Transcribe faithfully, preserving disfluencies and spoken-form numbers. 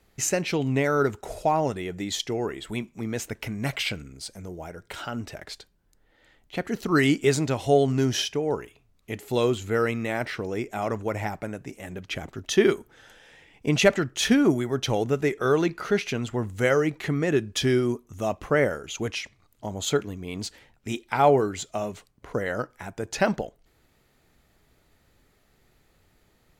essential narrative quality of these stories. We, we miss the connections and the wider context. Chapter three isn't a whole new story. It flows very naturally out of what happened at the end of chapter two. In chapter two, we were told that the early Christians were very committed to the prayers, which almost certainly means the hours of prayer at the temple.